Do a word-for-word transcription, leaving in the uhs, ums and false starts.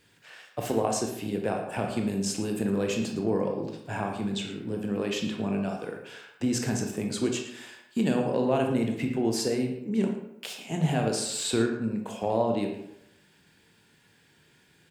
a philosophy about how humans live in relation to the world, how humans live in relation to one another, these kinds of things, which, you know, a lot of Native people will say, you know, can have a certain quality of